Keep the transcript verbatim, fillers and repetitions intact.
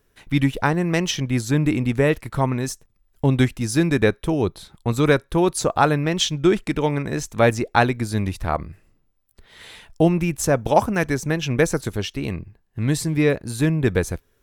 Wie durch einen Menschen die Sünde in die Welt gekommen ist und durch die Sünde der Tod und so der Tod zu allen Menschen durchgedrungen ist, weil sie alle gesündigt haben. Um die Zerbrochenheit des Menschen besser zu verstehen, müssen wir Sünde besser verstehen.